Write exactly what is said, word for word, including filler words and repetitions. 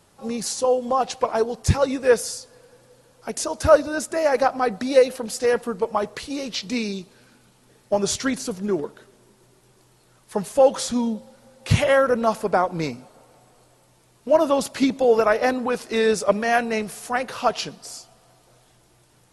me so much, but I will tell you this. I still tell you to this day, I got my B A from Stanford, but my P H D on the streets of Newark from folks who cared enough about me. One of those people that I end with is a man named Frank Hutchins.